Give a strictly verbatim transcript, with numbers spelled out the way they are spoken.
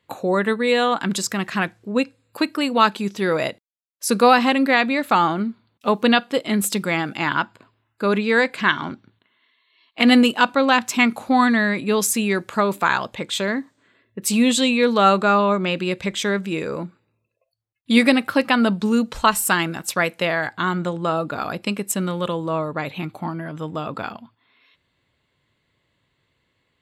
core to reel. I'm just going to kind of quick, quickly walk you through it. So go ahead and grab your phone, open up the Instagram app, go to your account, and in the upper left-hand corner, you'll see your profile picture. It's usually your logo or maybe a picture of you. You're going to click on the blue plus sign that's right there on the logo. I think it's in the little lower right-hand corner of the logo.